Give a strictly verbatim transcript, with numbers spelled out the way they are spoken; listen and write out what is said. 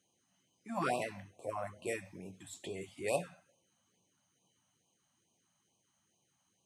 You ain't gonna get me to stay here.